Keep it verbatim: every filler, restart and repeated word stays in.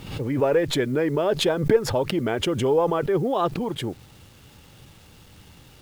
રવિવારે ચેન્નઈમાં champions hockey મેચો જોવા માટે હું આતુર છું.